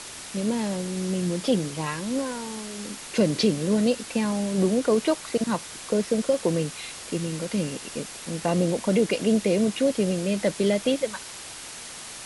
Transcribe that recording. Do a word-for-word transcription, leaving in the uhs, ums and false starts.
Nếu mà mình muốn chỉnh dáng, ơ, chuẩn chỉnh luôn ấy, theo đúng cấu trúc sinh học cơ xương khớp của mình thì mình có thể và mình cũng có điều kiện kinh tế một chút thì mình nên tập Pilates em ạ.